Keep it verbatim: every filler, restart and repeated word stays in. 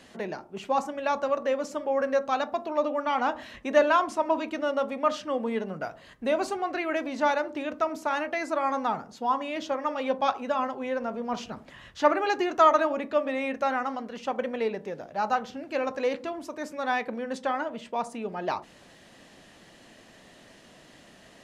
വിശ്വാസമില്ലാത്തവർ ദേവസ്വം ബോർഡിന്റെ തലപ്പത്തുള്ളത് കൊണ്ടാണ് ഇതെല്ലാം സംഭവിക്കുന്നതെന്ന് വിമർശനവും ഉയരുന്നുണ്ട്. ദേവസ്വം മന്ത്രിയുടെ വിചാരം തീർത്ഥം സാനിറ്റൈസർ ആണെന്നാണ്. സ്വാമിയെ ശരണമയ്യപ്പ, ഇതാണ് ഉയരുന്ന വിമർശനം. ശബരിമല തീർത്ഥാടന ഒരുക്കം വിലയിരുത്താനാണ് മന്ത്രി ശബരിമലയിലെത്തിയത്. രാധാകൃഷ്ണൻ കേരളത്തിലെ ഏറ്റവും സത്യസന്ധനായ കമ്മ്യൂണിസ്റ്റാണ്, വിശ്വാസിയുമല്ല.